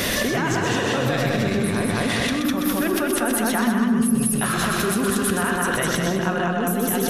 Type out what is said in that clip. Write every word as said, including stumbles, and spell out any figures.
Ja, du, vor fünfundzwanzig Jahren mindestens. Also ich habe versucht, es nachzurechnen, aber da muss ich